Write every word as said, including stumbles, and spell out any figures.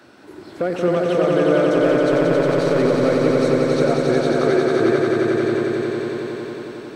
Thanks very much for having me around today, Tom. As I say, you've got magnificent set up here, so credit to you.